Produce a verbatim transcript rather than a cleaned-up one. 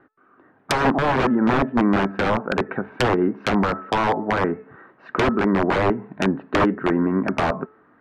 I am already imagining myself at a cafe somewhere far away, scribbling away and daydreaming about the